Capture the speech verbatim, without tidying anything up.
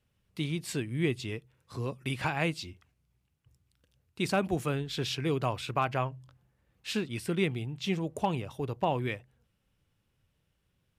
第一次逾越节和离开埃及。第三部分是十六到十八章，是以色列民进入旷野后的抱怨。